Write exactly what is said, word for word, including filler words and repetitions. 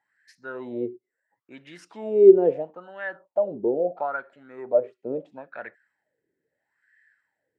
Isso daí. E diz que na janta não é tão bom, cara, comer bastante, né, cara?